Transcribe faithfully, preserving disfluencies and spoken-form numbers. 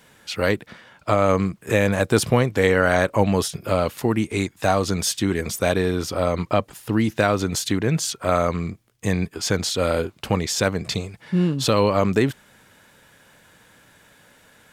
right? Um, and at this point, they are at almost uh, forty-eight thousand students. That is um, up three thousand students um, in since uh, twenty seventeen. Hmm. So um, they've